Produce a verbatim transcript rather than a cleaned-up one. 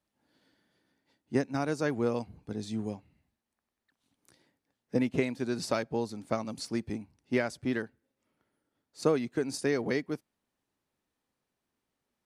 Yet not as I will, but as you will." Then he came to the disciples and found them sleeping. He asked Peter, "So you couldn't stay awake with